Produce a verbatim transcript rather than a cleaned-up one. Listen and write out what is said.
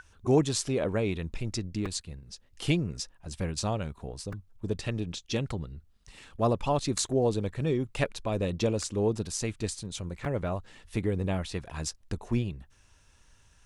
gorgeously arrayed in painted deerskins, kings, as Verrazzano calls them, with attendant gentlemen, while a party of squaws in a canoe, kept by their jealous lords at a safe distance from the caravel, figure in the narrative as the Queen.